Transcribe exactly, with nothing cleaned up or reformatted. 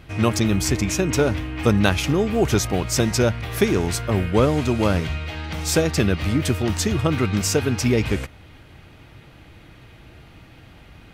Nottingham City Centre, the National Watersports Centre, feels a world away. Set in a beautiful two hundred seventy acre